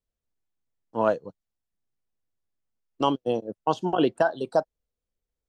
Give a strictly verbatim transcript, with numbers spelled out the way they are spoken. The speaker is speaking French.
Ouais, ouais. Non, mais franchement, les, qua- les quatre